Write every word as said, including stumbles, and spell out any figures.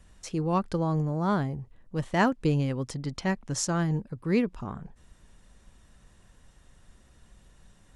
He walked along the line without being able to detect the sign agreed upon.